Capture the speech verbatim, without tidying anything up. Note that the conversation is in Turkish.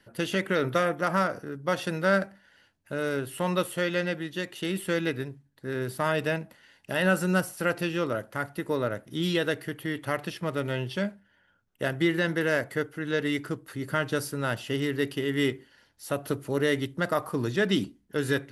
Teşekkür ederim. Daha, daha başında e, sonda söylenebilecek şeyi söyledin. E, sahiden ya en azından strateji olarak, taktik olarak iyi ya da kötüyü tartışmadan önce yani birdenbire köprüleri yıkıp yıkarcasına şehirdeki evi satıp oraya gitmek akıllıca değil. Özetle.